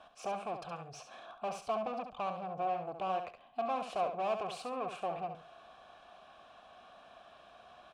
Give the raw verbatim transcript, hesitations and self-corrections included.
Several times I stumbled upon him there in the dark, and I felt rather sorry for him.